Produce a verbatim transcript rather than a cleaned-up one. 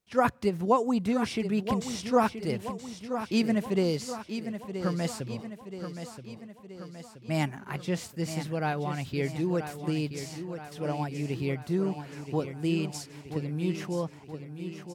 Constructive. What we do should be constructive, even if it is, even if it is permissible. Even if it is permissible. Man, I just this is what I want to hear. Do what leads. This is what I want you to hear. Do what leads to the mutual, to the mutual.